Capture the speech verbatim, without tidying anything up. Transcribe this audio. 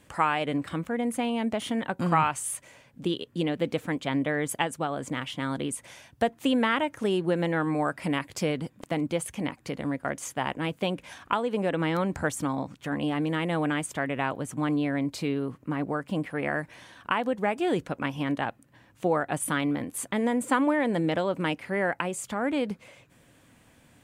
pride and comfort in saying ambition across mm-hmm. the, you know, the different genders as well as nationalities. But thematically, women are more connected than disconnected in regards to that. And I think I'll even go to my own personal journey. I mean, I know when I started out was one year into my working career, I would regularly put my hand up for assignments. And then somewhere in the middle of my career, I started